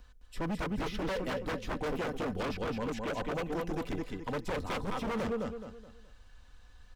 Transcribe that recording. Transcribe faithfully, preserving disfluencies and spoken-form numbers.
ছবিটা দৃশ্যটা একটা ছোটকে একজন বয়স্ক মানুষকে অপমান করতে দেখে আমার যা রাগ হচ্ছিল না।